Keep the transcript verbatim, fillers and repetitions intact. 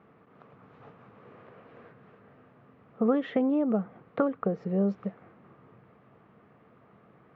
Выше неба только звезды.